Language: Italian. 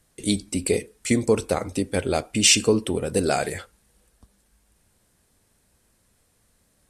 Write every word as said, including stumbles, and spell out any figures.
ittiche più importanti per la piscicoltura dell'area.